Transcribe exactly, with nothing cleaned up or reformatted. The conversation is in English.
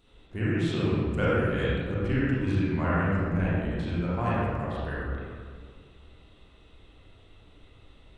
Very soon, Featherhead appeared to his admiring companions in the height of prosperity.